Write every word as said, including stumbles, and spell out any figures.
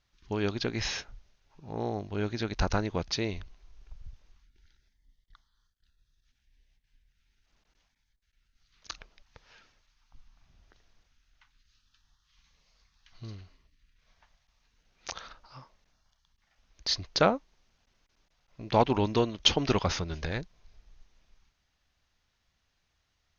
뭐 여기저기 어, 뭐 여기저기 다 다니고 왔지. 음. 진짜? 나도 런던 처음 들어갔었는데.